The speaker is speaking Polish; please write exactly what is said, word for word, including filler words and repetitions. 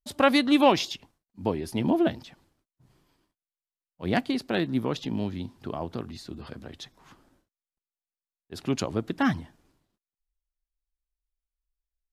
sprawiedliwości, bo jest niemowlęciem. O jakiej sprawiedliwości mówi tu autor listu do Hebrajczyków? To jest kluczowe pytanie.